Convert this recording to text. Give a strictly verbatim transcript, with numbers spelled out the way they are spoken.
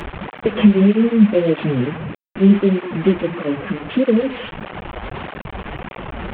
The Canadian version using digital computers